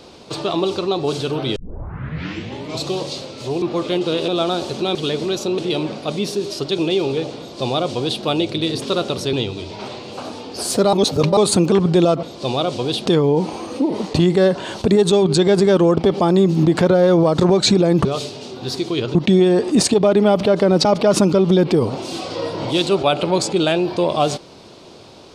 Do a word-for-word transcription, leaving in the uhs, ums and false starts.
इस पर अमल करना बहुत ज़रूरी है। उसको रोल इम्पोर्टेंट है लाना इतना रेगुलेशन में भी हम अभी से सजग नहीं होंगे तो हमारा भविष्य पाने के लिए इस तरह तरसे नहीं होंगे। सर आप उस को संकल्प दिला तो हमारा भविष्य हो ठीक है, पर ये जो जगह जगह रोड पे पानी बिखर रहा है, वाटर वर्क्स की लाइन जिसकी कोई हद टूटी है, इसके बारे में आप क्या कहना चाहते, आप क्या संकल्प लेते हो? ये जो वाटर वर्क्स की लाइन तो आज